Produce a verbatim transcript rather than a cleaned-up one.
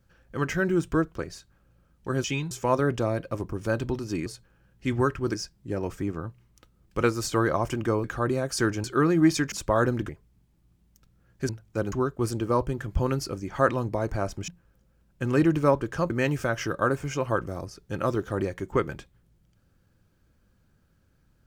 and returned to his birthplace, where his Jean's father had died of a preventable disease. He worked with his yellow fever, but as the story often goes, the cardiac surgeon's early research inspired him to agree. His that work was in developing components of the heart-lung bypass machine, and later developed a company to manufacture artificial heart valves and other cardiac equipment.